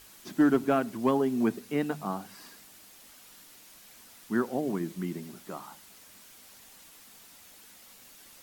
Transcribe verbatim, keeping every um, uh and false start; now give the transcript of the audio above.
Spirit of God dwelling within us, we're always meeting with God.